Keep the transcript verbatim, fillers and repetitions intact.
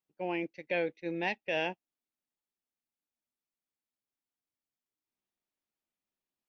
going to go to Mecca.